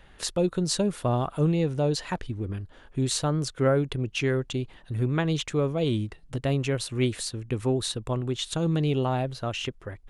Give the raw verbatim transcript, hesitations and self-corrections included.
I've spoken so far only of those happy women whose sons grow to maturity and who manage to evade the dangerous reefs of divorce upon which so many lives are shipwrecked.